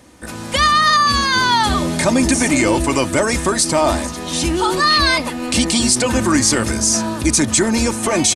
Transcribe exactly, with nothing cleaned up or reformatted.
Go! Coming to video for the very first time. Hold on! Kiki's Delivery Service. It's a journey of friendship.